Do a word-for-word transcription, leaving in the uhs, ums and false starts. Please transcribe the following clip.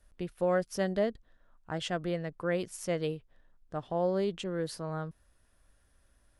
Before it's ended, I shall be in the great city, the holy Jerusalem.